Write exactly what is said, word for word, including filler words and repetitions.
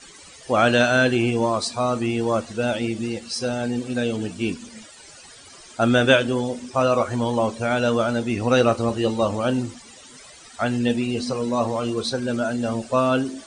وعلى آله وأصحابه وأتباعه بإحسان إلى يوم الدين. أما بعد، قال رحمه الله تعالى: وعن أبي هريرة رضي الله عنه عن النبي صلى الله عليه وسلم أنه قال: